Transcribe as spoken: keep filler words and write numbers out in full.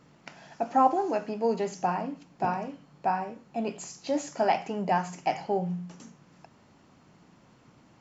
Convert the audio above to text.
A problem where people just buy buy buy and it's just collecting dust at home